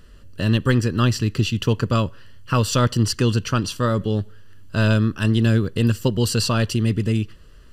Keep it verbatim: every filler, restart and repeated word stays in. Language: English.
And it brings it nicely because you talk about how certain skills are transferable. Um, and, you know, in the football society, maybe they